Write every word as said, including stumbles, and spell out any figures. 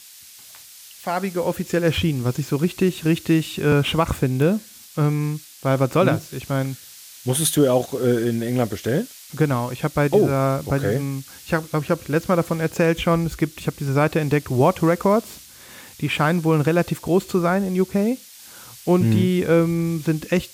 farbige offiziell erschienen, was ich so richtig, richtig äh, schwach finde. Ähm, weil, was soll hm. das? Ich meine... Musstest du ja auch äh, in England bestellen? Genau, ich habe bei dieser, oh, okay. bei diesem, ich habe, glaube ich, habe letztes Mal davon erzählt schon, es gibt, ich habe diese Seite entdeckt, Ward Records, die scheinen wohl relativ groß zu sein in U K und hm. die ähm, sind echt